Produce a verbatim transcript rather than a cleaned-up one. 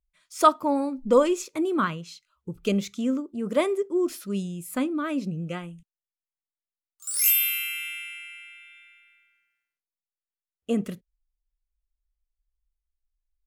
Só com dois animais, o pequeno esquilo e o grande urso, e sem mais ninguém. Entre